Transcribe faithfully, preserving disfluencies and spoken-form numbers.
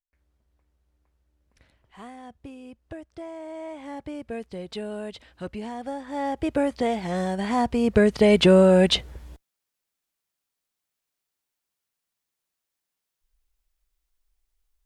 Happy birthday, happy birthday, George. Hope you have a happy birthday, have a happy birthday, George.